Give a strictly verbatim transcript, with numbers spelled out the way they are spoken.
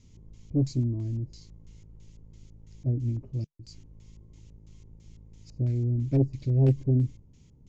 plus and minus, open and close. So um, basically open